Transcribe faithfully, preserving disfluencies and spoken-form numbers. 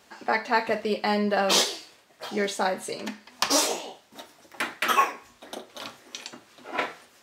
back tack at the end of your side seam.